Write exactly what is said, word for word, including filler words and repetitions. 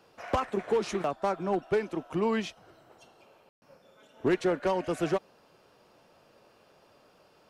Patru coșuri de atac nou pentru Cluj. Richard caută să joacă.